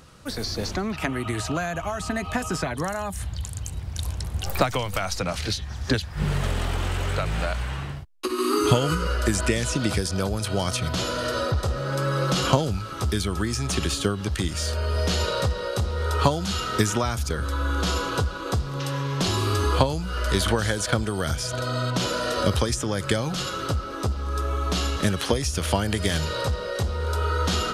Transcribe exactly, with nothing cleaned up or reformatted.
This system can reduce lead, arsenic, pesticide runoff. It's not going fast enough. Just, just done with that. Home is dancing because no one's watching. Home is a reason to disturb the peace. Home is laughter. Home is where heads come to rest. A place to let go and a place to find again.